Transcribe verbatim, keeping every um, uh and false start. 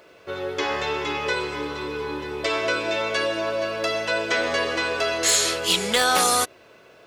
You know